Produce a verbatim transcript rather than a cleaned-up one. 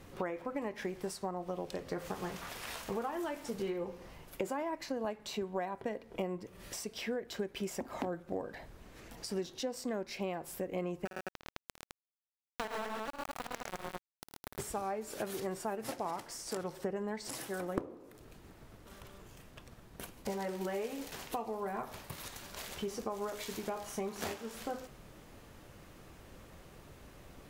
break, we're going to treat this one a little bit differently. And what I like to do is I actually like to wrap it and secure it to a piece of cardboard. So there's just no chance that anything... The size of the inside of the box, so it'll fit in there securely. And I lay bubble wrap. A piece of bubble wrap should be about the same size as the